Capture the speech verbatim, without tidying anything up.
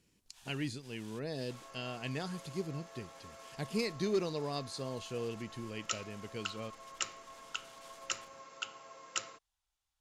I recently read, uh, I now have to give an update to. I can't do it on the Rob Saul show. It'll be too late by then because uh,